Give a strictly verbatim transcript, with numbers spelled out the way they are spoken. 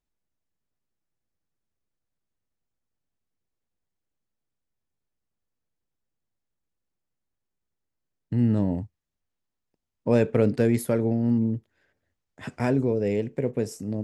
No. O de pronto he visto algún algo de él, pero pues no,